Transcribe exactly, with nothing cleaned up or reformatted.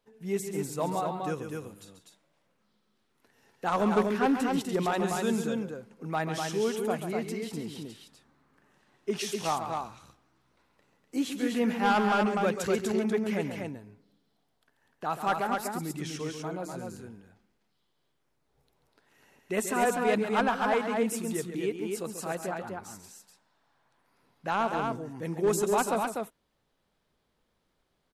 wie es im Sommer dürr wird. Darum bekannte ich dir meine Sünde, und meine Schuld verhehlte ich nicht. Ich sprach, ich will dem Herrn meine Übertretungen bekennen. Da vergabst du mir die Schuld meiner Sünde. Deshalb werden alle Heiligen zu dir beten zur Zeit der Angst. Darum, wenn große Wasser